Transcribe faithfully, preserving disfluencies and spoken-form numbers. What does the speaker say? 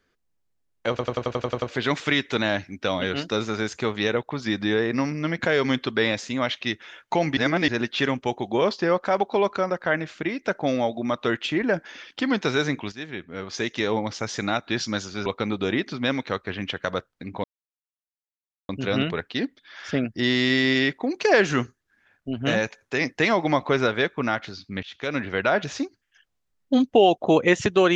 É o feijão frito, né? Então, eu, Uhum. todas as vezes que eu vi era o cozido. E aí não, não me caiu muito bem assim. Eu acho que combina, mas ele tira um pouco o gosto. E eu acabo colocando a carne frita com alguma tortilha, que muitas vezes, inclusive, eu sei que é um assassinato isso, mas às vezes colocando Doritos mesmo, que é o que a gente acaba encontrando Uhum. por aqui. Sim. E com queijo. Uhum. É, tem, tem alguma coisa a ver com nachos mexicano de verdade, assim? Um pouco. Esse Doritos